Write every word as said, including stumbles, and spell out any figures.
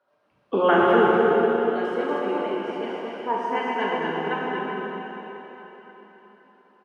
L'atur i la seva violència fa certament entrar en perill.